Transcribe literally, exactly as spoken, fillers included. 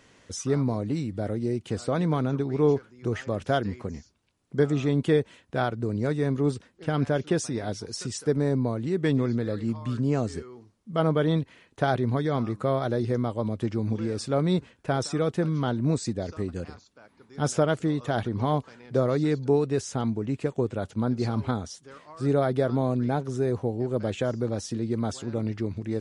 اساسی مالی برای کسانی مانند او رو دشوارتر می‌کنه. به ویژه اینکه در دنیای امروز کمتر کسی از سیستم مالی بین‌المللی بی‌نیازه. بنابراین تحریم‌های آمریکا علیه مقامات جمهوری اسلامی تأثیرات ملموسی در پی داره. از طرفی تحریم‌ها دارای بعد سمبولیک قدرتمندی هم هست، زیرا اگر ما نقض حقوق بشر به وسیله مسئولان جمهوری